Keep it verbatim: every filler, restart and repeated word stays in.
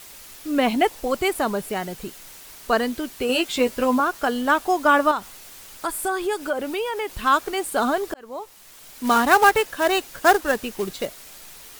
મહેનત પોતે સમસ્યા નથી, પરંતુ તે ક્ષેત્રોમાં કલાકો ગાળવા, અસહ્ય ગરમી અને થાકને સહન કરવો મારા માટે ખરેખર પ્રતિકૂળ છે.